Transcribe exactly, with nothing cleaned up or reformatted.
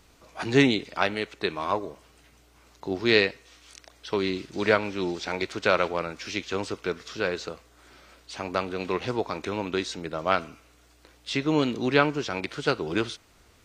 완전히 아이엠에프 때 망하고 그 후에 소위 우량주 장기 투자라고 하는 주식 정석대로 투자해서 상당 정도를 회복한 경험도 있습니다만 지금은 우량주 장기 투자도 어렵습니다.